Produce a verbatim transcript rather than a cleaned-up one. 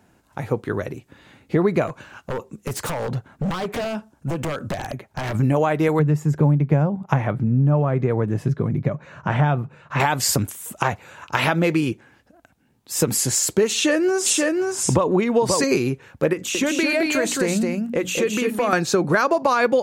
I hope you're ready. Here we go. Oh, it's called Micah the Dirtbag. I have no idea where this is going to go. I have no idea where this is going to go. I have, I have some, I, I have maybe some suspicions, but we will but, see. But it should, it should be, interesting. be interesting. It should it be should fun. Be... So grab a Bible,